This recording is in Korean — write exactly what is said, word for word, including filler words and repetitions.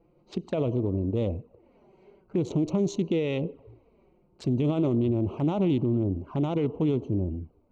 십자가 죽음인데, 그래서 성찬식의 진정한 의미는 하나를 이루는, 하나를 보여주는